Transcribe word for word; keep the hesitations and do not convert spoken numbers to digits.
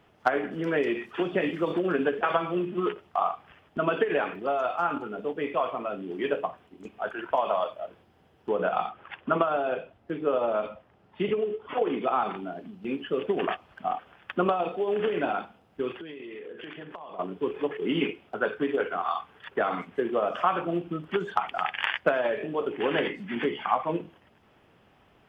还因为出现一个工人的加班工资啊。那么这两个案子呢都被告上了纽约的法庭啊，这是报道呃说的啊。那么这个其中后一个案子呢已经撤诉了啊。那么郭文贵呢就对这篇报道呢做出了回应，他在推特上啊讲这个他的公司资产呢在中国的国内已经被查封。